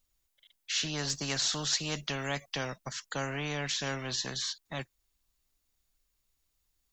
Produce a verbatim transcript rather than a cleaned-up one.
She is the Associate Director of Career Services at